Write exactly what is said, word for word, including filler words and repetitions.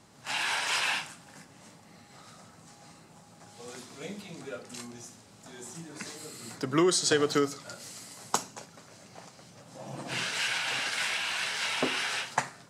Well, it's blinking there, blue. Is, do you see the saber tooth? The blue is the saber tooth. Yeah.